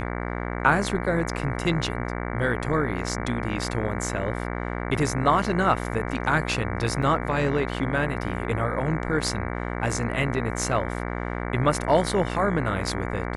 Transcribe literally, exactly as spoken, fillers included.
As regards contingent, meritorious duties to oneself, it is not enough that the action does not violate humanity in our own person as an end in itself. It must also harmonize with it